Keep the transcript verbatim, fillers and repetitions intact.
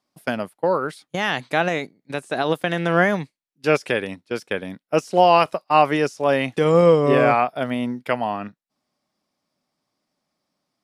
Elephant, of course. Yeah, gotta. That's the elephant in the room. Just kidding. Just kidding. A sloth, obviously. Duh. Yeah, I mean, come on.